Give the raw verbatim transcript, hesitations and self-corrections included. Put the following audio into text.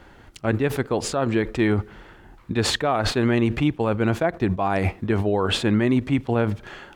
a difficult subject to discuss, and many people have been affected by divorce, and many people have